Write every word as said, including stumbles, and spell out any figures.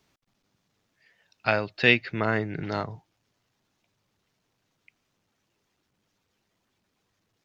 I'll take mine now.